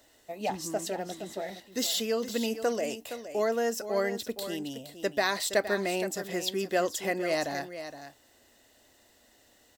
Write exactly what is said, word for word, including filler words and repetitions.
Yes, mm-hmm. that's what I'm looking for. The shield the beneath shield the, lake, the lake, Orla's, Orla's orange, orange bikini, bikini, the bashed up remains of his rebuilt Henrietta. Henrietta.